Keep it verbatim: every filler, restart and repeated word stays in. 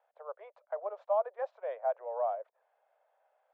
To repeat, I would have started yesterday had you arrived.